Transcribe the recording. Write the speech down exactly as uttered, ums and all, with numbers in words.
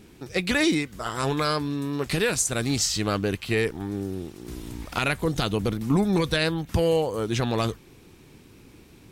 E Grey ha una carriera stranissima perché mh, ha raccontato per lungo tempo, eh, diciamo, la